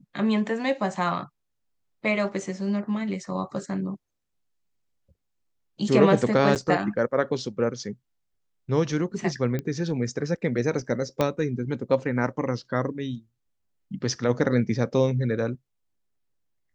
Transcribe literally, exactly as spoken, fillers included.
A mí antes me pasaba, pero pues eso es normal, eso va pasando. ¿Y qué Solo que más te toca es cuesta? practicar para acostumbrarse. No, yo creo que Exacto. principalmente es eso, me estresa que empiece a rascar las patas y entonces me toca frenar para rascarme y, y pues claro que ralentiza todo en general.